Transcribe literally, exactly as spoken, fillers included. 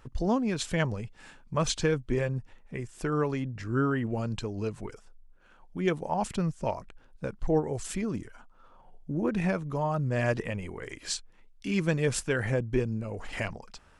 The Polonius family must have been a thoroughly dreary one to live with. We have often thought that poor Ophelia would have gone mad anyways, even if there had been no Hamlet.